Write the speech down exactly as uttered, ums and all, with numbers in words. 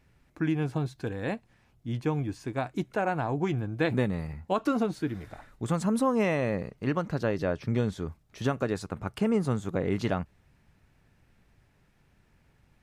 불리는 선수들의 이적 뉴스가 잇따라 나오고 있는데 네네. 어떤 선수들입니까? 우선 삼성의 일 번 타자이자 중견수 주장까지 했었던 박혜민 선수가 엘지랑